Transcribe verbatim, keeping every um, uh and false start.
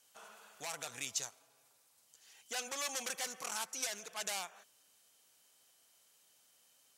warga gereja yang belum memberikan perhatian kepada